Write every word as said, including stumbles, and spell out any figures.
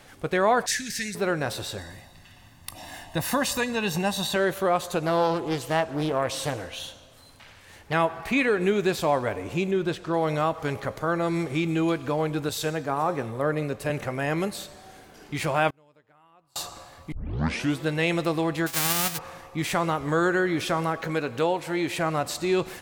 But there are two things that are necessary. The first thing that is necessary for us to know is that we are sinners. Now, Peter knew this already. He knew this growing up in Capernaum. He knew it going to the synagogue and learning the Ten Commandments. You shall have no other gods. You choose the name of the Lord your God. You shall not murder. You shall not commit adultery. You shall not steal.